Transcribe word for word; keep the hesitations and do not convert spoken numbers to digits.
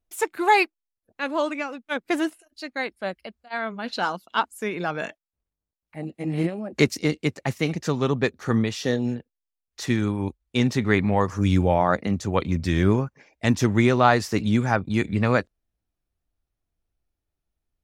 It's a great, I'm holding out the book because it's such a great book. It's there on my shelf. Absolutely love it. And and you know what? It's it, it. I think it's a little bit permission to integrate more of who you are into what you do, and to realize that you have you. You know what?